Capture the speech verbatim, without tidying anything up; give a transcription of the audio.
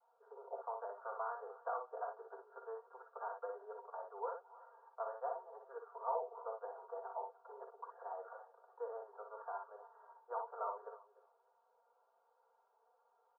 ving op van zijn vermaarde staaltje uit de brievende toespraak bij de Wereldrijd Door. Maar we zijn hier natuurlijk vooral omdat we hem kennen als kinderboekenschrijver. Dat is de reden dat we graag met Jan Terlouw willen